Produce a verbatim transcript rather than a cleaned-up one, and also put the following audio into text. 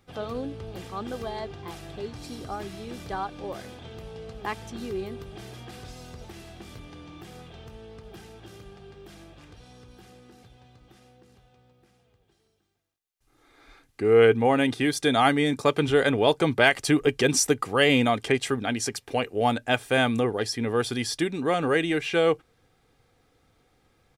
phone, and on the web at k t r u dot org. Back to you, Ian. Good morning, Houston. I'm Ian Kleppinger, and welcome back to Against the Grain on K T R U ninety-six point one F M, the Rice University student-run radio show.